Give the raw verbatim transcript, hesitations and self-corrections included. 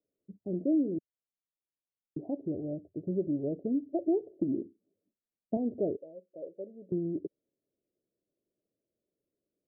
And then you're happy at work because you'll be working what works for you. Sounds great, right? But what do you do